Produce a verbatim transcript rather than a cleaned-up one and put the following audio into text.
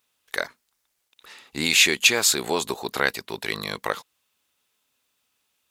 Еще час, и воздух утратит утреннюю прохладу.